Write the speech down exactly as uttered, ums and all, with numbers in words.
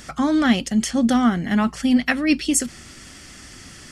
all night until dawn, and I'll clean every piece of